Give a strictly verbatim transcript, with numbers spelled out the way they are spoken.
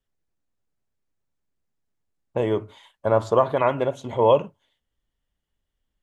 ايوه، انا بصراحه كان عندي نفس الحوار.